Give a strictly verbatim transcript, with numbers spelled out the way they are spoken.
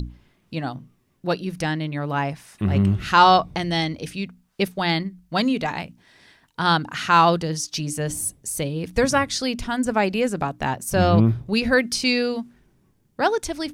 you know, what you've done in your life, mm-hmm. like how, and then if you, if when, when you die, um, how does Jesus save? There's actually tons of ideas about that. So mm-hmm. we heard two relatively